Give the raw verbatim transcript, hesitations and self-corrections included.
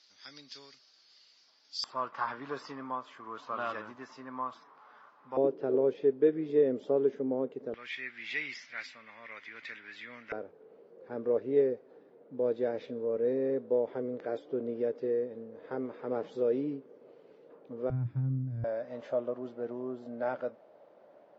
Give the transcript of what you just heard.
همینطور سال تحویل سینماست، شروع سال بله. جدید سینماست. با تلاش بویژه امسال شما که تلاش ویژه‌ای است، رسانه‌ها، رادیو، تلویزیون در همراهی با جشنواره با همین قصد و نیت هم هم‌افزایی و هم انشالله روز به روز نقد